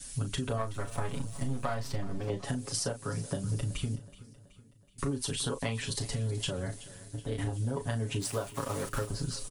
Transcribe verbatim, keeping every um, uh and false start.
When two dogs are fighting, any bystander may attempt to separate them with impunity. Brutes are so anxious to tear each other that they have no energies left for other purposes.